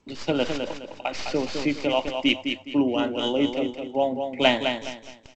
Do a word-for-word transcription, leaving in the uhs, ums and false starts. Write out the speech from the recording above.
The select I show circle of deep blue and the little round plants.